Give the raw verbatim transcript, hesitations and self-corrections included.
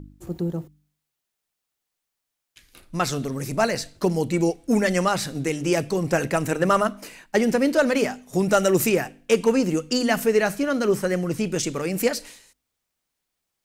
futuro. Más asuntos municipales. Con motivo un año más del Día contra el Cáncer de Mama, Ayuntamiento de Almería, Junta de Andalucía, Ecovidrio y la Federación Andaluza de Municipios y Provincias